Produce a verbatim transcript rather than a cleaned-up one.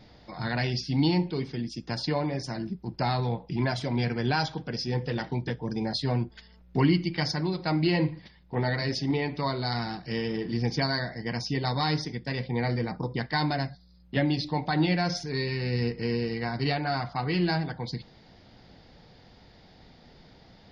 Agradecimiento y felicitaciones al diputado Ignacio Mier Velasco, presidente de la Junta de Coordinación Política. Saludo también con agradecimiento a la eh, licenciada Graciela Báez, secretaria general de la propia Cámara, y a mis compañeras eh, eh, Adriana Favela, la consejera